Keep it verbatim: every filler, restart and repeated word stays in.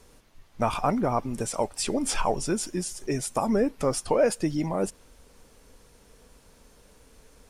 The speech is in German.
Nach Angaben des Auktionshauses ist es damit das teuerste jemals